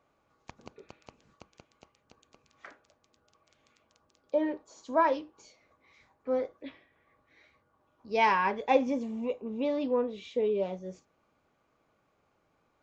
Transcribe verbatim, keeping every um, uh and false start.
And it's striped, but yeah, I, I just re really wanted to show you guys this.